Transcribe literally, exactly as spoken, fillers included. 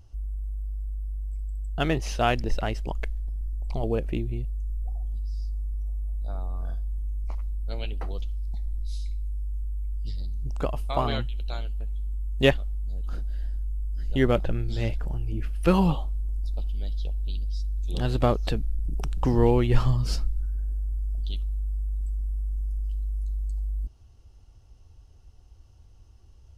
I'm inside this ice block. I'll wait for you here. Uh, I don't have any wood. I've got a farm. Oh, diamond pick. Yeah. Oh, no, You're about to make one, you fool! I was about to make your penis. I was about to grow yours. Thank you.